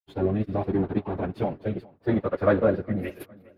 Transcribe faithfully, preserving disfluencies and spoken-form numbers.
rahva küünete rikkunud traditsioon selgitatakse välja tõeliselt künnimeistrid.